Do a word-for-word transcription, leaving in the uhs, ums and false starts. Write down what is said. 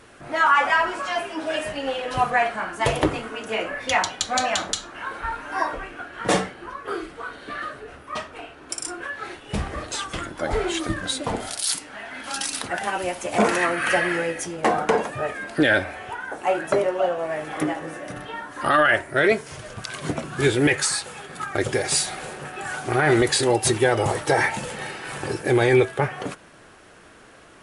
No, I, that was just in case we needed more breadcrumbs. I didn't think we did. Here, Romeo. I probably have to add more W A T on it, but yeah, I did a little already, but that was it. All right, ready? Just mix like this. All right, mix it all together like that. Am I in the...